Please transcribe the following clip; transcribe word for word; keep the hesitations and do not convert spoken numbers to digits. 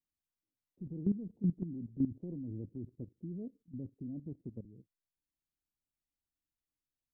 Supervisa els continguts d'informes de prospectiva destinats als superiors.